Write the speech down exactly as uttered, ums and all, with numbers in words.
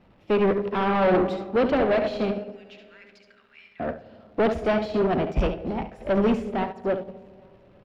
Figure out what direction you want your life to go in, or what steps you want to take next. At least that's what